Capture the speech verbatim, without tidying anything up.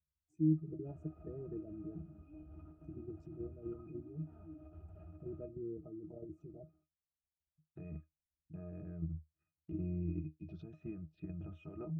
Sí, podría ser chévere también. Típico chileno ahí en Río. Ahí para que, para que pueda disfrutar. Sí. Eh, y, ¿y tú sabes si, si vendrás solo